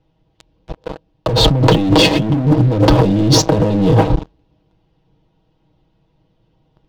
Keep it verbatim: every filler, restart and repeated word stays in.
посмотреть фильм на твоей стороне.